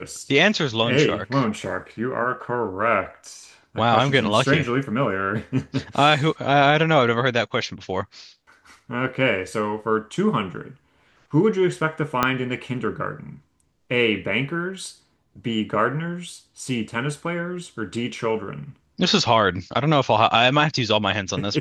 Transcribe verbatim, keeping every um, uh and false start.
The answer is loan Hey, shark. loan shark, you are correct. That Wow, I'm question getting seems lucky. strangely familiar. Uh, who, I, I don't know. I've never heard that question before. Okay, so for two hundred, who would you expect to find in the kindergarten? A. Bankers, B. Gardeners, C. Tennis players, or D. Children? This is hard. I don't know if I'll ha I might have to use all my hands on this